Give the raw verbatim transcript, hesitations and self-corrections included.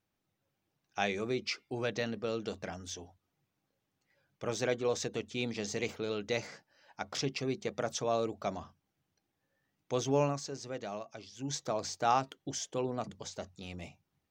A Jovič uveden byl do transu. Prozradilo se to tím, že zrychlil dech a křečovitě pracoval rukama. Pozvolna se zvedal, až zůstal stát u stolu nad ostatními.